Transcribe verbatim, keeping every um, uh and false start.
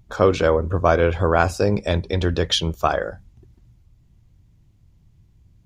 Kojo and provided harassing and interdiction fire.